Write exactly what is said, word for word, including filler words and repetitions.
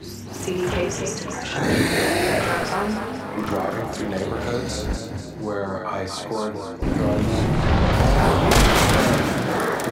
C D K safety mission. I'm driving through neighborhoods where I scored drugs.